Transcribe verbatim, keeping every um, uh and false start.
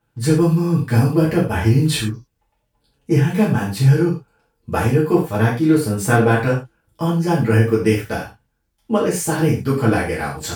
जब म गाउँबाट बाहिरिन्छु, यहाँका मान्छेहरू बाहिरको फराकिलो संसारबाट अनजान रहेको देख्दा मलाई साह्रै दुःख लागेर आउँछ।